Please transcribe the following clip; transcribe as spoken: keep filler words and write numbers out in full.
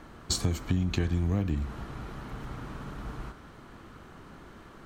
Must have been getting ready.